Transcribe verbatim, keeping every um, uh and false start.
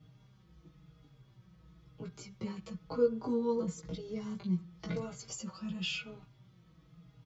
У тебя такой голос приятный, раз все хорошо.